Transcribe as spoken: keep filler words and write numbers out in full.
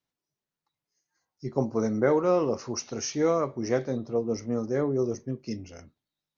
I com podem veure, la frustració ha pujat entre el dos mil deu i el dos mil quinze.